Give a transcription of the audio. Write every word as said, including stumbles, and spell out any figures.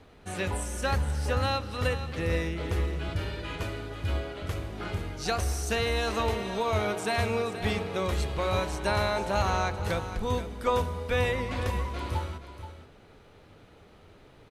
It's such a lovely day. Just say the words and we'll beat those birds down to Acapulco Bay.